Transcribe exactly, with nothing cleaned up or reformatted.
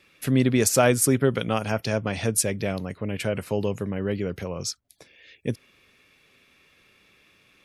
for me to be a side sleeper, but not have to have my head sag down like when I try to fold over my regular pillows. It's